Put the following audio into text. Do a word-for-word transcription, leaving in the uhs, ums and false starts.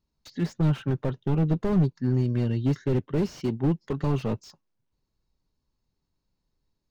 с нашими партнерами дополнительные меры, если репрессии будут продолжаться.